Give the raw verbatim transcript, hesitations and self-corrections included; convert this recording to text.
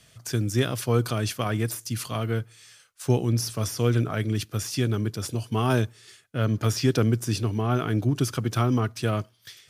Aktien sehr erfolgreich war. Jetzt die Frage vor uns, was soll denn eigentlich passieren, damit das nochmal ähm, passiert, damit sich nochmal ein gutes Kapitalmarktjahr